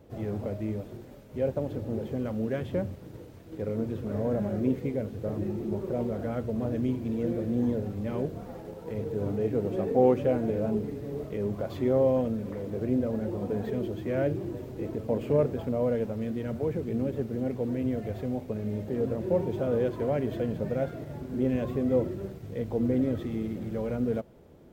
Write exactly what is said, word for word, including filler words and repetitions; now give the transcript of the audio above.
y educativas. Y ahora estamos en Fundación La Muralla, que realmente es una obra magnífica, nos están mostrando acá con más de mil quinientos niños de INAU, este, donde ellos los apoyan, le dan educación, les brinda una contención social. Este, por suerte es una obra que también tiene apoyo, que no es el primer convenio que hacemos con el Ministerio de Transporte, ya desde hace varios años atrás vienen haciendo eh, convenios y, y logrando el apoyo.